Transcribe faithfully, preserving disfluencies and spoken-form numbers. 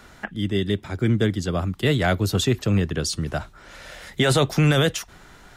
이데일리 박은별 기자와 함께 야구 소식 정리해드렸습니다. 이어서 국내외 축구